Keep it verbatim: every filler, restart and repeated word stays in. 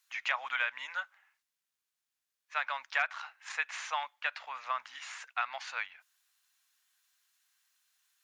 du carreau de la mine, cinquante-quatre sept cent quatre-vingt-dix à Manseuil.